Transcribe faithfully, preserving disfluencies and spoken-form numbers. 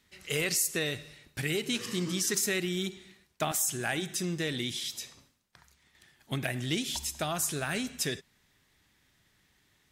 erste Predigt in dieser Serie, das leitende Licht. Und ein Licht, das leitet.